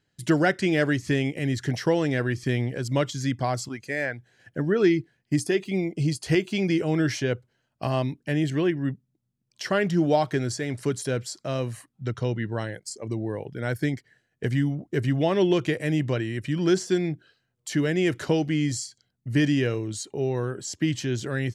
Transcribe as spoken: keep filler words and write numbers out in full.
directing everything and he's controlling everything as much as he possibly can. And really, he's taking he's taking the ownership um, and he's really re- trying to walk in the same footsteps of the Kobe Bryants of the world. And I think if you if you want to look at anybody, if you listen to any of Kobe's videos or speeches or anything,